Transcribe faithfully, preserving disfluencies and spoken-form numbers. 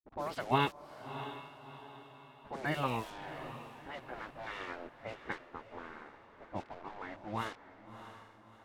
ผมรู้สึกว่าคุณได้ลองให้พนักงานใช้สั่งออกมาบอกผมเอาไว้เพราะว่า